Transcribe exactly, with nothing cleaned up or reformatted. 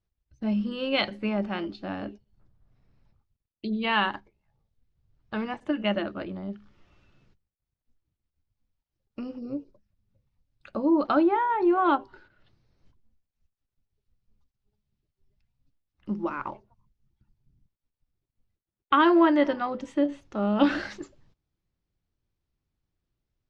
So he gets the attention. Yeah. I mean, I still get it, but you know. hmm Oh, oh yeah, you are. Wow. I wanted an older sister.